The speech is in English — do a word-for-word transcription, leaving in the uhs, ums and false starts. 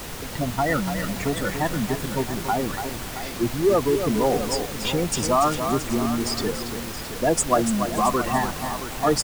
Become hiring managers are having difficulty hiring. If you have open roles, chances are you're doing this too. That's like Robert Half.